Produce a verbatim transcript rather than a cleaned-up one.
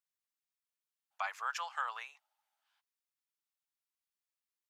by Virgil Hurley.